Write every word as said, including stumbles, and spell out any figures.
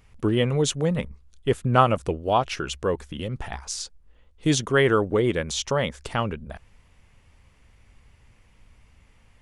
Brienne was winning, if none of the Watchers broke the impasse. His greater weight and strength counted now.